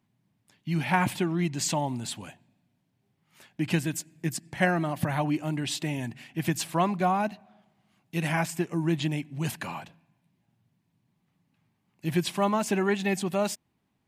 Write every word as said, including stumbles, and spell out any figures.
You have to read the psalm this way because it's it's paramount for how we understand. If it's from God, it has to originate with God. If it's from us, it originates with us.